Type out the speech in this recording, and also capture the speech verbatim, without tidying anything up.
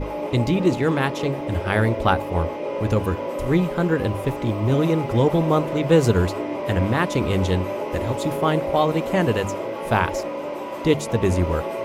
Indeed is your matching and hiring platform with over three hundred fifty million global monthly visitors and a matching engine that helps you find quality candidates fast. Ditch the busy work.